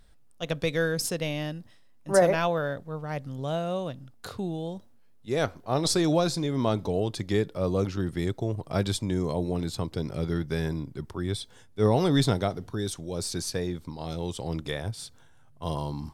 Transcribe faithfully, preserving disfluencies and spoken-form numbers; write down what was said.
like a bigger sedan. And right. so now we're we're riding low and cool. Yeah, honestly, it wasn't even my goal to get a luxury vehicle. I just knew I wanted something other than the Prius. The only reason I got the Prius was to save miles on gas. Um,